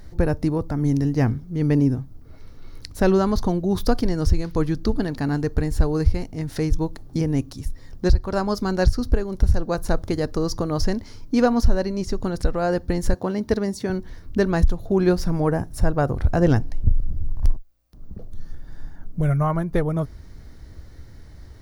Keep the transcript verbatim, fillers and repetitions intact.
operativo también del J A M. Bienvenido. Saludamos con gusto a quienes nos siguen por YouTube, en el canal de Prensa U D G, en Facebook y en X. Les recordamos mandar sus preguntas al WhatsApp que ya todos conocen y vamos a dar inicio con nuestra rueda de prensa con la intervención del maestro Julio Zamora Salvador. Adelante. Bueno, nuevamente, bueno...